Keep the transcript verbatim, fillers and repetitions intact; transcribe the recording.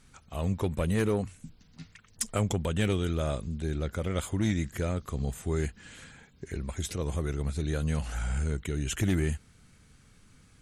a un compañero, a un compañero de la, de la carrera jurídica, como fue el magistrado Javier Gómez de Liaño, eh, que hoy escribe